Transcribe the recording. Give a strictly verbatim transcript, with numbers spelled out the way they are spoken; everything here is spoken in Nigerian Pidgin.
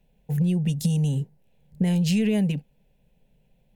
of new beginning. Nigerian dey